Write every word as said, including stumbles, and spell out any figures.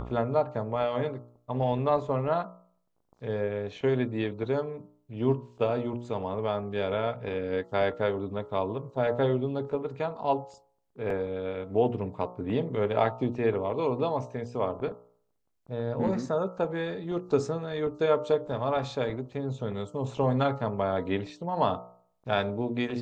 falan derken bayağı oynadık. Ama ondan sonra e, şöyle diyebilirim. Yurtta, yurt zamanı ben bir ara e, K Y K yurdunda kaldım. K Y K yurdunda kalırken alt e, Bodrum katlı diyeyim. Böyle aktivite yeri vardı. Orada masa tenisi vardı. E, Hı O hı. esnada tabii yurttasın. E, yurtta yapacak ne var? Aşağı gidip tenis oynuyorsun. O sıra oynarken bayağı geliştim ama yani bu geliş